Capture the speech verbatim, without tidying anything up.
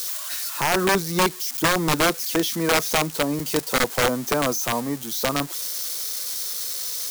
هر روز یک دو مداد کش میرفتم تا اینکه تا پایان ترم از تمامی دوستانم